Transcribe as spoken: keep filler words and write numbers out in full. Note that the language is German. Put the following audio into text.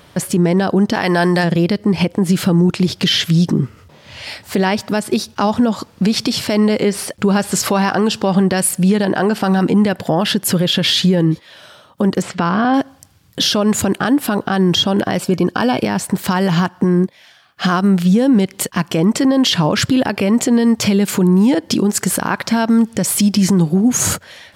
dass die Männer untereinander redeten, hätten sie vermutlich geschwiegen. Vielleicht, was ich auch noch wichtig fände, ist, du hast es vorher angesprochen, dass wir dann angefangen haben, in der Branche zu recherchieren. Und es war schon von Anfang an, schon als wir den allerersten Fall hatten, haben wir mit Agentinnen, Schauspielagentinnen telefoniert, die uns gesagt haben, dass sie diesen Ruf